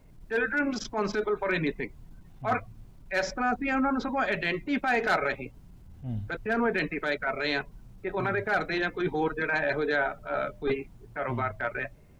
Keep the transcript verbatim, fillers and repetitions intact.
children responsible for anything. और ਇਸ ਤਰ੍ਹਾਂ ਅਸੀਂ ਉਹਨਾਂ ਨੂੰ ਸਗੋਂ ਆਇਡੈਂਟੀਫਾਈ ਕਰ ਰਹੇ ਹਾਂ, ਬੱਚਿਆਂ ਨੂੰ ਆਇਡੈਂਟੀਫਾਈ ਕਰ ਰਹੇ ਹਾਂ ਕਿ ਉਹਨਾਂ ਦੇ ਘਰ ਦੇ ਜਾਂ ਕੋਈ ਹੋਰ ਜਿਹੜਾ ਇਹੋ ਜਿਹਾ ਕੋਈ ਕਾਰੋਬਾਰ ਕਰ ਰਿਹਾ